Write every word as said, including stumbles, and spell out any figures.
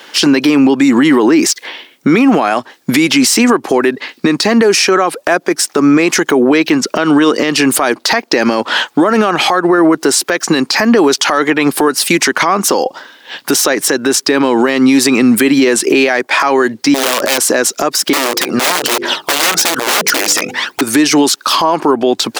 and the game will be re-released. Meanwhile, V G C reported Nintendo showed off Epic's The Matrix Awakens Unreal Engine five tech demo running on hardware with the specs Nintendo was targeting for its future console. The site said this demo ran using NVIDIA's A I-powered D L S S upscaling technology alongside ray tracing, with visuals comparable to